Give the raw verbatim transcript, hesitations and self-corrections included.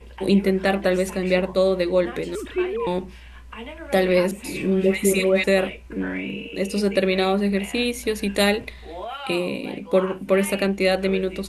intentar tal vez cambiar todo de golpe, ¿no? O tal vez mm, decir voy a hacer mm, estos determinados ejercicios y tal, eh, por, por esta cantidad de minutos